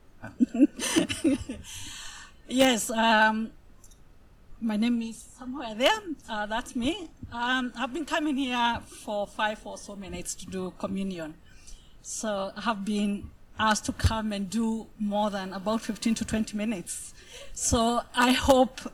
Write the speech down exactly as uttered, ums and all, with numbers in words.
Yes, um, my name is somewhere there. Uh, that's me. Um, I've been coming here for five or so minutes to do communion. So I have been asked to come and do more than about fifteen to twenty minutes. So I hope